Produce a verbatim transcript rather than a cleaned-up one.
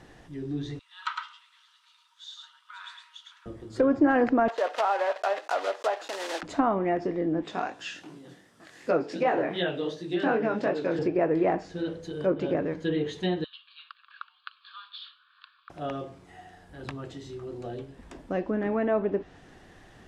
you're losing energy. So it's not as much a product, a, a reflection in the tone as it in the touch. Yeah. Goes together. Yeah, it goes together. Tone, tone, touch goes to, together, yes. To, to, Go uh, together. To the extent that you can't control the touch uh, as much as you would like. Like when I went over the